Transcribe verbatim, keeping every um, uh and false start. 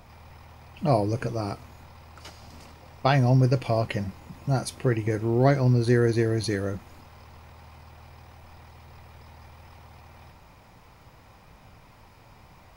Oh, look at that. Bang on with the parking. That's pretty good. Right on the zero zero zero.